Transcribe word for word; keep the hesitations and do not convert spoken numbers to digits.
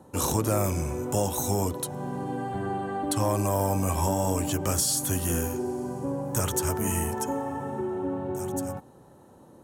خودم با خود تا نامه های بسته در تبعید